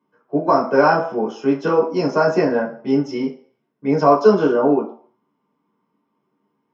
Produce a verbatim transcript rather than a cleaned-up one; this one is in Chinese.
湖广德安府随州应山县人，民籍，明朝政治人物。